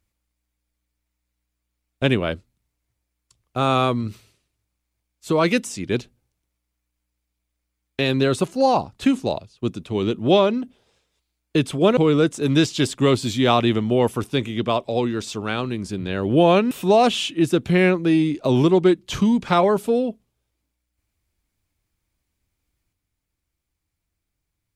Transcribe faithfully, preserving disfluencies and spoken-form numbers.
Anyway, um, so I get seated, and there's a flaw, two flaws with the toilet. One, it's one of the toilets, and this just grosses you out even more for thinking about all your surroundings in there. One, flush is apparently a little bit too powerful.